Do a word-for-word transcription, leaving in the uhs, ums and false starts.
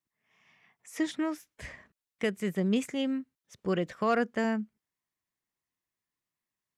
Всъщност, като се замислим, според хората,